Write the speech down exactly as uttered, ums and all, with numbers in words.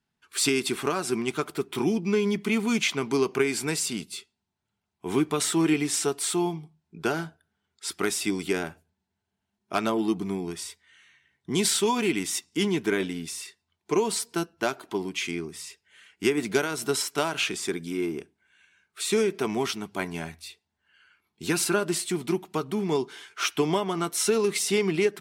Все эти фразы мне как-то трудно и непривычно было произносить. «Вы поссорились с отцом, да?» – спросил я. Она улыбнулась. «Не ссорились и не дрались. Просто так получилось. Я ведь гораздо старше Сергея. Все это можно понять». Я с радостью вдруг подумал, что мама на целых семь лет